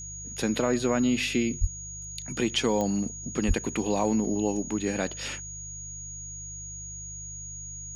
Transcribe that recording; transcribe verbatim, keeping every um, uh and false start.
centralizovanejší, pričom úplne takú tú hlavnú úlohu bude hrať